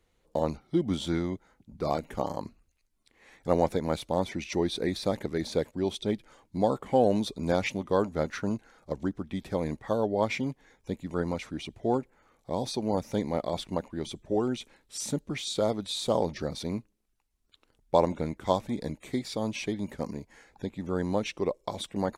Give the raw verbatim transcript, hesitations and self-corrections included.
on hubazoo dot com. And I want to thank my sponsors, Joyce Asack of Asack Real Estate, Mark Holmes, National Guard veteran of Reaper Detailing and Power Washing. Thank you very much for your support. I also want to thank my Oscar Mike Rio supporters, Semper Savage Salad Dressing, Bottom Gun Coffee, and Cason Shaving Company. Thank you very much. Go to Oscar Mike